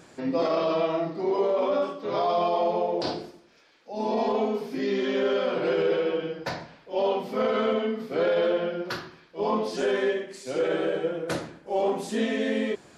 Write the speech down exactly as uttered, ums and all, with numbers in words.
Dan Kurt drauf, um vier, um fünf, um sechs, um sieben.